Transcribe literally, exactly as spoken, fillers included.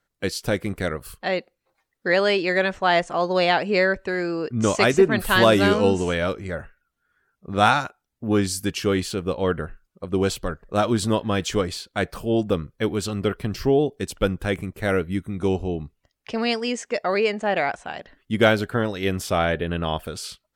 It's taken care of. I really? You're going to fly us all the way out here through no, six different time zones? No, I didn't fly you all the way out here. That was the choice of the Order of the Whisper. That was not my choice. I told them it was under control. It's been taken care of. You can go home. Can we at least get... Are we inside or outside? You guys are currently inside in an office.